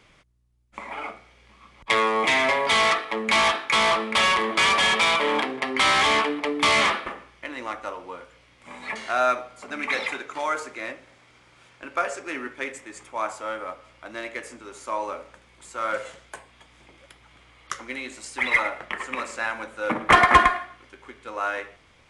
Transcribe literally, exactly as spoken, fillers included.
Anything like that will work. Um, so then we get to the chorus again, and it basically repeats this twice over, and then it gets into the solo. So I'm going to use a similar similar sound with the with the quick delay